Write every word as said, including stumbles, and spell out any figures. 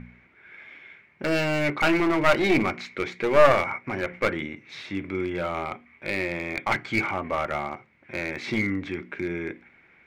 えー、買い物がいい街としては、まあ、やっぱり渋谷、えー、秋葉原、えー、新宿、